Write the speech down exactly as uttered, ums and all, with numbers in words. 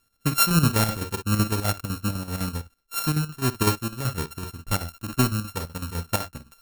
He soon gathered that Major Lackland's memoranda seemed to refer to letters which had passed between himself and Joe Parkins.